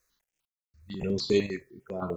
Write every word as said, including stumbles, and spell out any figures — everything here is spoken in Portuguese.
de não ser, claro,